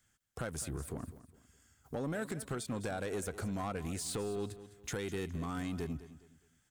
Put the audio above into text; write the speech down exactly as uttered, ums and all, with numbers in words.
Privacy reform. While Americans' personal data is a commodity sold, traded, mined, and